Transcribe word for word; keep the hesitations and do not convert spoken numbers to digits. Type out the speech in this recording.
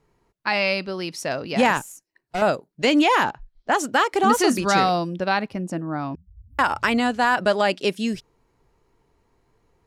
I believe so, yes. Yeah. Oh, then yeah. That's That could also be true. This is Rome. The Vatican's in Rome. Yeah, I know that. But like if you